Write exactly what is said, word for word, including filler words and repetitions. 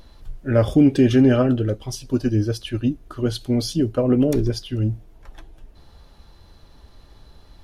La Junte générale de la Principauté des Asturies correspond aussi au Parlement des Asturies.